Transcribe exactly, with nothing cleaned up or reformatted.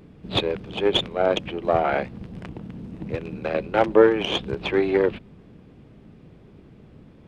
position last July. In uh, numbers, the three-year